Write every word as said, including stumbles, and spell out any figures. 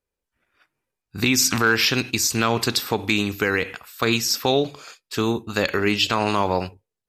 This version is noted for being very faithful to the original novel.